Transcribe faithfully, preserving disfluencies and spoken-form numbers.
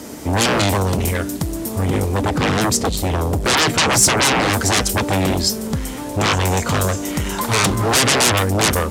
Really needle in here, or you, what they call hemstitch needle. But I call it service needle because that's what they use. Normally they call it. Um, never, never, never